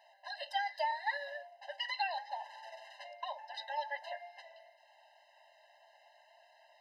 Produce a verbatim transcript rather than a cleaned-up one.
Let's get the garlic salt. Oh, there's garlic right there.